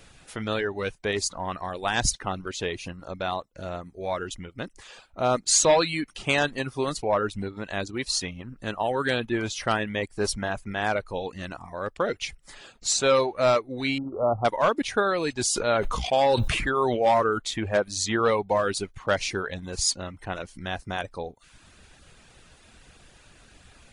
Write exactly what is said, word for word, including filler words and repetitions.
familiar with based on our last conversation about um, water's movement. Um, solute can influence water's movement, as we've seen, and all we're going to do is try and make this mathematical in our approach. So uh, we uh, have arbitrarily dis uh, called pure water to have zero bars of pressure in this um, kind of mathematical